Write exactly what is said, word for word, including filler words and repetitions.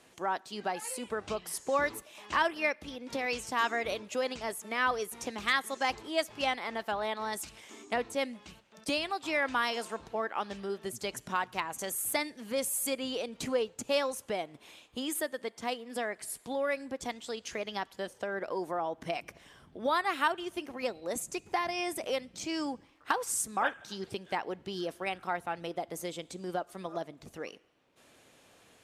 Brought to you by Superbook Sports. Out here at Pete and Terry's Tavern, and joining us now is Tim Hasselbeck, E S P N N F L analyst. Now, Tim, Daniel Jeremiah's report on the Move the Sticks podcast has sent this city into a tailspin. He said that the Titans are exploring potentially trading up to the third overall pick. One, how do you think realistic that is? And two, how smart do you think that would be if Ran Carthon made that decision to move up from eleven to three?